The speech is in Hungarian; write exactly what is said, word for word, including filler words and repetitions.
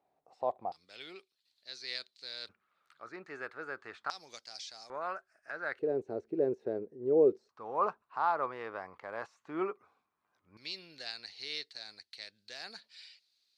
szakmán belül, ezért az intézet vezetés támogatásával ezerkilencszázkilencvennyolctól három éven keresztül minden héten kedden